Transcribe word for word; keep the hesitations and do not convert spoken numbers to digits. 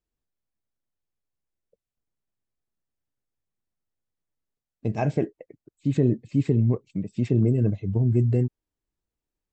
انت عارف ال... في فيلم في فيلم في فيلمين انا بحبهم جدا.